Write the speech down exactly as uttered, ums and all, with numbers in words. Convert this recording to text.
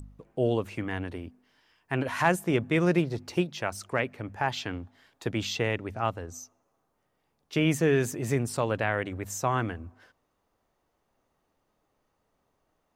all of humanity, and it has the ability to teach us great compassion to be shared with others. Jesus is in solidarity with Simon,